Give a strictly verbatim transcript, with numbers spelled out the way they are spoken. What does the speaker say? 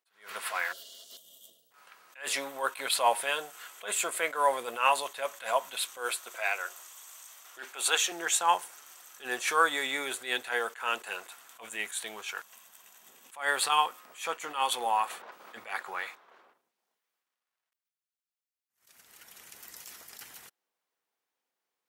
of the fire. As you work yourself in, place your finger over the nozzle tip to help disperse the pattern. Reposition yourself and ensure you use the entire content of the extinguisher. Fire's out, shut your nozzle off, and back away.